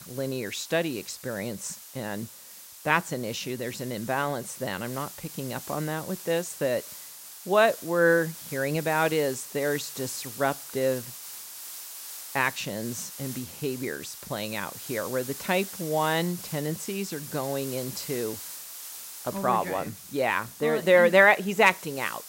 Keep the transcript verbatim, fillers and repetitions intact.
linear study experience, and that's an issue. There's an imbalance then. I'm not picking up on that with this, that what we're hearing about is there's disruptive actions and behaviors playing out here, where the type one tendencies are going into a problem. Overdrive. Yeah, they're well, they're they're he's acting out.